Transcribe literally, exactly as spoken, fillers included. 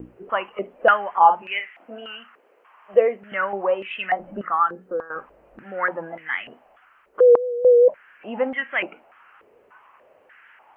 like, it's so obvious to me. There's no way she meant to be gone for more than the night. Even just, like,